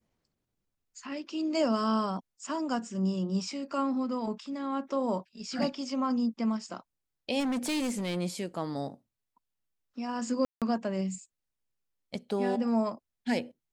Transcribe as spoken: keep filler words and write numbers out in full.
最近では、さんがつににしゅうかんほど沖縄と石はい。垣島に行ってました。えー、めっちゃいいですね、にしゅうかんも。いやー、すごい良かったです。えっいやー、でと、も、はい。